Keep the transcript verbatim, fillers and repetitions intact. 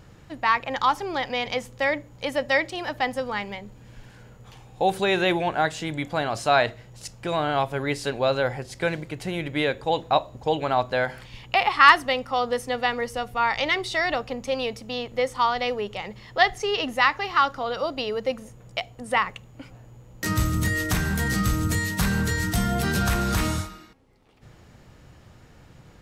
Back, and Austin Lippman is third is a third-team offensive lineman. Hopefully they won't actually be playing outside. It's going off of recent weather. It's going to be continue to be a cold out, cold one out there. It has been cold this November so far, and I'm sure it'll continue to be this holiday weekend. Let's see exactly how cold it will be with ex Zach.